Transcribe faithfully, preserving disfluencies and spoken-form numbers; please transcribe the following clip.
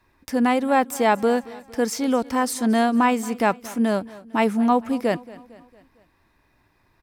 थोनाय रूवाथियाबो थोरसि लथा सुनो माइ जिगाब फुनो माइहुङाव फैगोन.